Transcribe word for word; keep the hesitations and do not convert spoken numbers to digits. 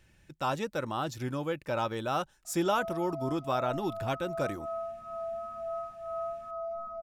તાજેતરમાં જ renovate કરાવેલા Silat road ગુરુદ્વારાનું ઉદ્ઘાટન કર્યું.